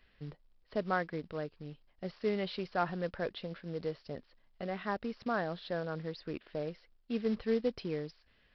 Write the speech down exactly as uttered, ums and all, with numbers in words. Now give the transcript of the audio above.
said Marguerite Blakeney, as soon as she saw him approaching from the distance, and a happy smile shone on her sweet face, even through the tears.